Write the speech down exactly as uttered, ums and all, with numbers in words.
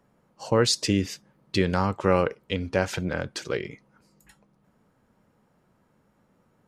Horse teeth do not grow indefinitely.